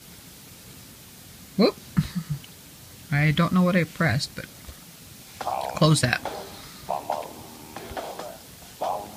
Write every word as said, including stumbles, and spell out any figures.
Whoop. I don't know what I pressed, but close that.